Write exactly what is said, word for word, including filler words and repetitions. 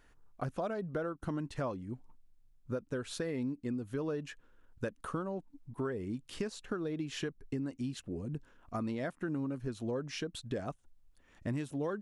I thought I'd better come and tell you that they're saying in the village that Colonel Grey kissed her ladyship in the Eastwood on the afternoon of his lordship's death, and his lord